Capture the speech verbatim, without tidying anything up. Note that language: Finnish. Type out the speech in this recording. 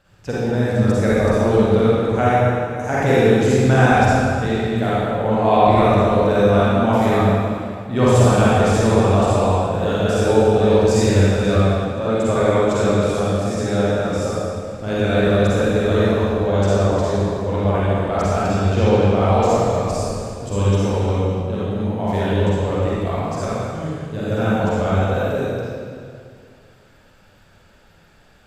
Se kun ensimmäistä kertaa se luin, hä, häkeilyy siitä määrästä, mikä on A piratotuotteita tai mafian jossain nähdessä jollain tasolla. Ja, ja se lopulta johti siihen, että siellä, tai yksi tarina oli siellä jossain Sisiliassa, Etelä-Italiasta tehtiin jotain ilmoitukua ja seuraavaksi oli pari vuotta päästä Angelina Jolien pääosaan kanssa. Se oli just ollut joku mafian juostukoja tikkaamaan siellä. Ja, ja näin poispäin.